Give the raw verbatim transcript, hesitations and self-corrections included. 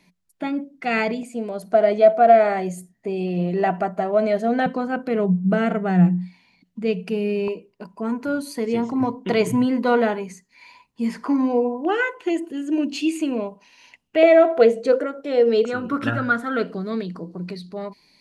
Están carísimos para allá, para este, la Patagonia, o sea, una cosa pero bárbara, de que, ¿cuántos Sí, serían? sí. Como tres mil dólares. Y es como, ¿what? Es, es muchísimo. Pero pues yo creo que me iría un Sí, poquito claro. más a lo económico, porque supongo.